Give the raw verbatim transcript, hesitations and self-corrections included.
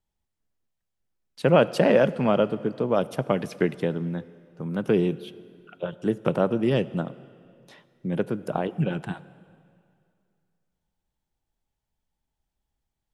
चलो अच्छा है यार तुम्हारा, तो फिर तो अच्छा पार्टिसिपेट किया तुमने। तुमने तो ये एटलीस्ट बता तो दिया इतना। मेरा तो आ ही नहीं रहा था।